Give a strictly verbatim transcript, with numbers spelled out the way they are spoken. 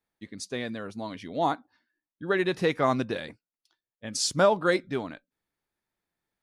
You can stay in there as long as you want. You're ready to take on the day and smell great doing it.